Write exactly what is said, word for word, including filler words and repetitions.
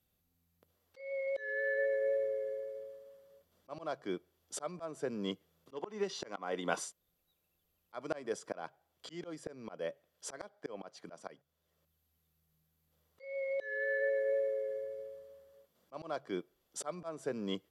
まもなくさんばん線に上り列車が参ります。危ないですから黄色い線まで下がってお待ちください。まもなくさんばん線に